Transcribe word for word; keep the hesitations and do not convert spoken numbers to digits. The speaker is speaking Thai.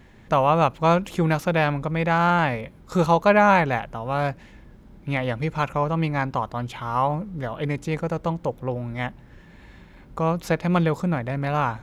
แต่ว่าแบบก็คิวนักแสดงมันก็ไม่ได้คือเขาก็ได้แหละแต่ว่าเนี่ยอย่างพี่พัดเขาต้องมีงานต่อตอนเช้าเดี๋ยว energy ก็จะต้องตกลงเงี้ยก็เซตให้มันเร็วขึ้นหน่อยได้ไหมล่ะ